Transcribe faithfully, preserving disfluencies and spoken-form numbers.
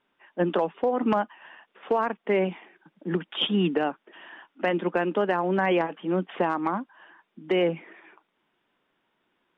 într-o formă foarte lucidă, pentru că întotdeauna i-a ținut seama de